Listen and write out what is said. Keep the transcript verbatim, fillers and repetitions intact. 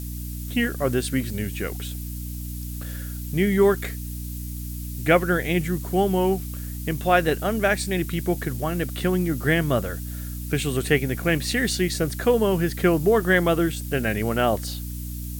Here are this week's news jokes. New York Governor Andrew Cuomo implied that unvaccinated people could wind up killing your grandmother. Officials are taking the claim seriously since Cuomo has killed more grandmothers than anyone else.